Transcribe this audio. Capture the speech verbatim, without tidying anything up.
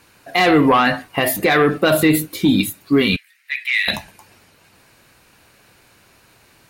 Everyone has scattered Buzz's teeth rings again.